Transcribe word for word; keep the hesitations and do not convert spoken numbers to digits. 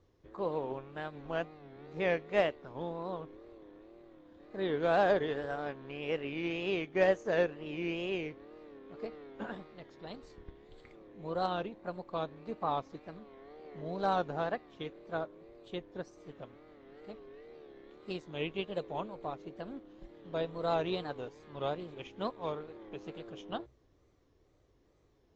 कोणमध्यगतो ऋगसरी. Okay, next lines. Murari प्रमुखाद्युपासितं मूलाधार क्षेत्र क्षेत्रस्थितम्. Okay, he is meditated upon, upasitam, by Murari and others. Murari is Vishnu, or basically Krishna.